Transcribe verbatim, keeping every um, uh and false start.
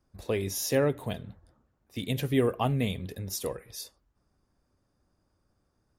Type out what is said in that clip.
plays Sarah Quinn, the interviewer unnamed in the stories.